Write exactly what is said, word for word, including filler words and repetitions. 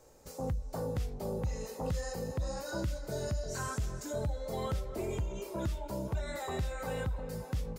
I don't want to be no better.